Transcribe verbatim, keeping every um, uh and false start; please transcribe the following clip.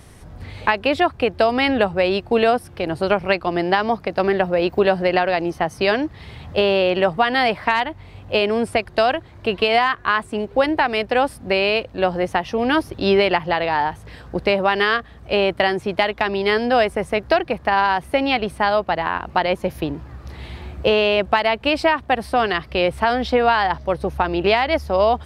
Aquellos que tomen los vehículos, que nosotros recomendamos que tomen los vehículos de la organización, eh, los van a dejar en un sector que queda a cincuenta metros de los desayunos y de las largadas. Ustedes van a eh, transitar caminando ese sector que está señalizado para, para ese fin. Eh, para aquellas personas que son llevadas por sus familiares o